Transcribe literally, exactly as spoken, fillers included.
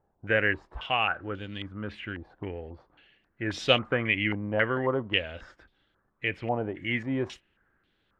that is taught within these mystery schools is something that you never would have guessed. It's one of the easiest